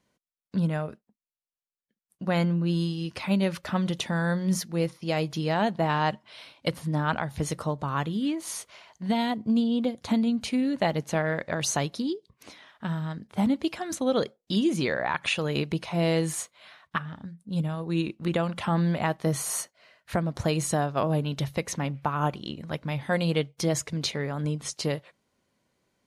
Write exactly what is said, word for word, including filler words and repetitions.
you know, when we kind of come to terms with the idea that it's not our physical bodies that need tending to, that it's our, our psyche, um, then it becomes a little easier actually, because, um, you know, we, we don't come at this from a place of, oh, I need to fix my body. Like my herniated disc material needs to